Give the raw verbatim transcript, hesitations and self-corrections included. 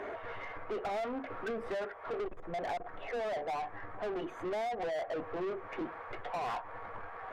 The armed reserve policemen of Kerala police now wear a blue peaked cap.